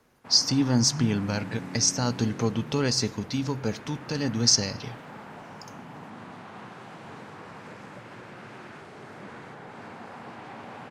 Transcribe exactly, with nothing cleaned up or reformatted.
Steven Spielberg è stato il produttore esecutivo per tutte le due serie.